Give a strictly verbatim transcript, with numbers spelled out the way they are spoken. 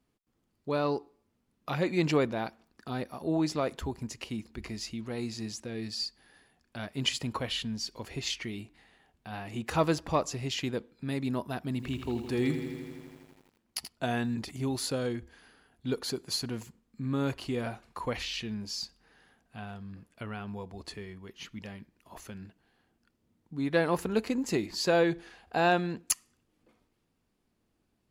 Well, I hope you enjoyed that. I always like talking to Keith because he raises those uh, interesting questions of history. Uh, he covers parts of history that maybe not that many people do. And he also looks at the sort of murkier questions um, around World War Two, which we don't often we don't often look into. So um,